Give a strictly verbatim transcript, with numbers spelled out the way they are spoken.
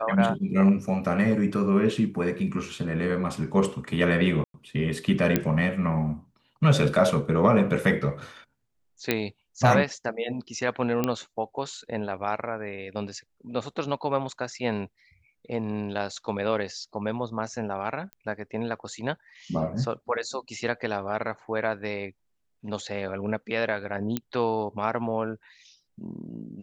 Vamos a Ahora, comprar un fontanero y todo eso y puede que incluso se le eleve más el costo, que ya le digo, si es quitar y poner no, no es el caso, pero vale, perfecto. sí, Vale. sabes, también quisiera poner unos focos en la barra de donde se... nosotros no comemos casi en, en las comedores, comemos más en la barra, la que tiene la cocina. Vale. So- por eso quisiera que la barra fuera de, no sé, alguna piedra, granito, mármol, mm,